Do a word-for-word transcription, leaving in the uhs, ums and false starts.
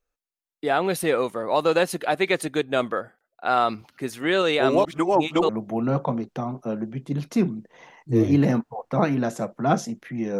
Yeah, I'm going to say over. Although that's, a, I think that's a good number. Because um, really, I'm oh, no, no, le bonheur comme étant euh, le but ultime. Mm. Euh, il est important, il a sa place, et puis euh,